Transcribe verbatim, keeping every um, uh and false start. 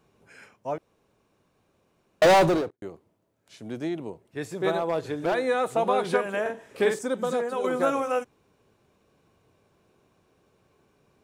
Abi bayağıdır yapıyor. Şimdi değil bu. Kesin Fenerbahçeli. Ben ya sabah akşam kestirip ben atıyorum. Oyunlar oynar.